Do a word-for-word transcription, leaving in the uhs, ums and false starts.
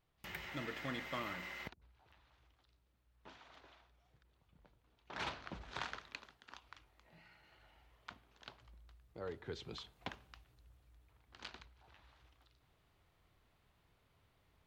Number twenty-five. Merry Christmas.